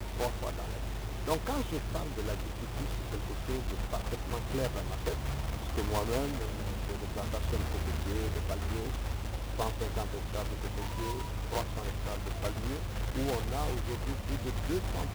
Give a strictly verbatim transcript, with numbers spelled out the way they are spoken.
parfois dans la vie. Donc quand je parle de l'agriculture, c'est quelque chose de parfaitement clair dans ma tête, puisque moi-même, j'ai des plantations de cocotiers, de palmiers, cent cinquante hectares de cocotiers, trois cents hectares de palmiers, où on a aujourd'hui plus de deux cents